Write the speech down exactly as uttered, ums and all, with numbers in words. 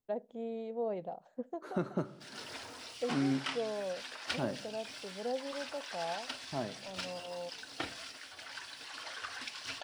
ラッキーボーイだ。え、結うん、構、なはい、んかだってブラジルとか、はい。あの、